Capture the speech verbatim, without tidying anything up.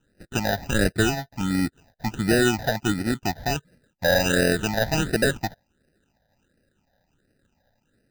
commencer à thèse, puis, puis qui veulent s'intégrer tout de suite. Euh, j'aimerais ça savoir